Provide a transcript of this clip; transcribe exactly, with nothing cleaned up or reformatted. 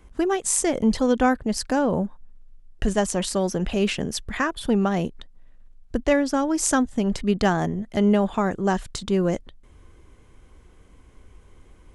We might sit until the darkness go, possess our souls in patience, perhaps we might, but there is always something to be done, and no heart left to do it.